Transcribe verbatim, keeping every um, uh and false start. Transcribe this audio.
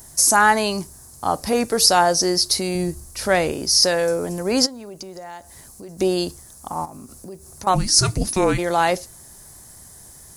assigning uh, paper sizes to trays. So, and the reason you would do that would be, um, would probably simplify your life.